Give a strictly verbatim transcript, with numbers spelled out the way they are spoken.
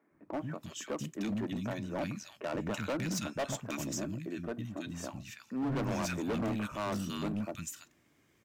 Quand sur TikTok et LinkedIn par exemple, car les personnes ne sont pas forcément les mêmes et les codes sont différents. Nous avons rappelé le mantra d'une bonne stratégie.